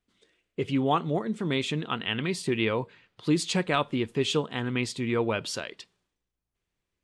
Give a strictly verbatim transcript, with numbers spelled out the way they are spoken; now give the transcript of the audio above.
If you want more information on Anime Studio, please check out the official Anime Studio website.